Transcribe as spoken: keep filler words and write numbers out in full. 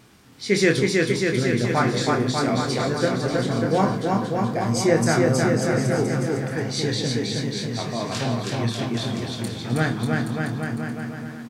谢谢主，谢谢主，谢谢主，话语是小小的灯，晨光，感谢赞美，感谢圣灵，祷告，耶稣，耶稣，阿门，阿门，阿门，阿门。